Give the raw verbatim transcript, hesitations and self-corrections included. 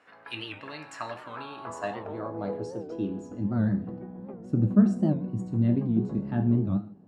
Enabling telephony inside of your Microsoft Teams environment. So the first step is to navigate to admin dot